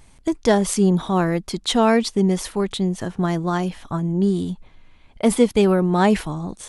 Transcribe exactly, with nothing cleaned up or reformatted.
It does seem hard to charge the misfortunes of my life on me, as if they were my fault.